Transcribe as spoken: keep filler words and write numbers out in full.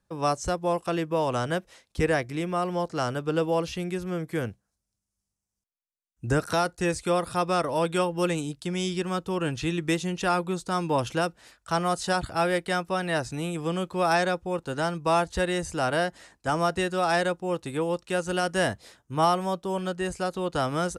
WhatsApp orqali bog'lanib, kerakli ma'lumotlarni bilib olishingiz mumkin. Diqqat, tezkor xabar, ogoh bo'ling. ikki ming yigirma to'rtinchi yil beshinchi avgustdan boshlab Qanot Sharq aviakompaniyasining Vnukovo aeroportidan barcha reyslari Domodedovo aeroportiga o'tkaziladi. Ma'lumot o'rnida eslatib o'tamiz,